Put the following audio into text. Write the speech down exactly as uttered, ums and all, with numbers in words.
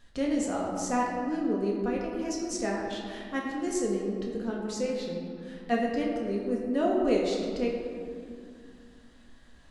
Denisov sat gloomily biting his moustache and listening to the conversation, evidently with no wish to take